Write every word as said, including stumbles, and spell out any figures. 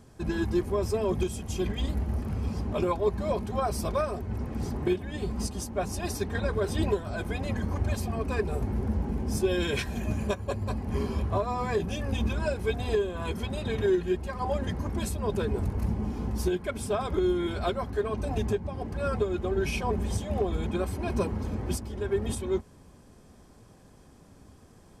Des, des voisins au-dessus de chez lui, alors encore, toi, ça va. Mais lui, ce qui se passait, c'est que la voisine, elle venait lui couper son antenne. C'est... ah ouais, ni une ni deux, elle venait, elle venait lui, lui, carrément lui couper son antenne. C'est comme ça, euh, alors que l'antenne n'était pas en plein de, dans le champ de vision euh, de la fenêtre, puisqu'il l'avait mis sur le...